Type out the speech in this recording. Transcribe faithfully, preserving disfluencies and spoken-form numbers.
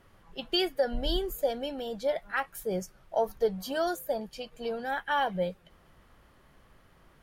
It is the mean semi-major axis of the geocentric lunar orbit.